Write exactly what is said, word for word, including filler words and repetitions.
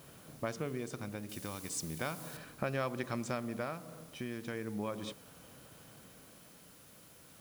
말씀을 위해서 간단히 기도하겠습니다. 하나님 아버지 감사합니다. 주일 저희를 모아주시